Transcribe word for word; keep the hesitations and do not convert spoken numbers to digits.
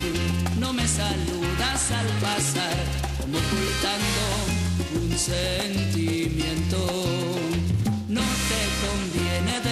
No me saludas al pasar, como ocultando un sentimiento. No te conviene de